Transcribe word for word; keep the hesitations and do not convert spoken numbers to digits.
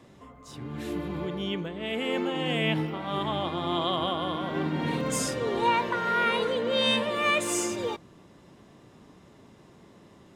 就祝你妹妹好，且把夜